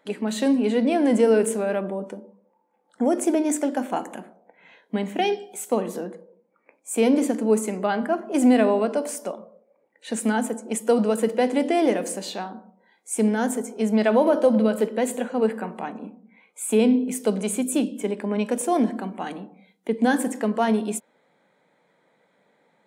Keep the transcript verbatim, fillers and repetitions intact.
Таких машин ежедневно делают свою работу. Вот тебе несколько фактов. Мейнфрейм используют семьдесят восемь банков из мирового топ сто, шестнадцать из топ двадцати пяти ритейлеров США, семнадцать из мирового топ двадцати пяти страховых компаний, семь из топ десяти телекоммуникационных компаний, пятнадцать компаний из